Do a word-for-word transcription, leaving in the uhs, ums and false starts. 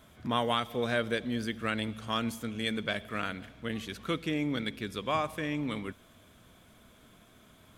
My wife will have that music running constantly in the background when she's cooking, when the kids are bathing, when we're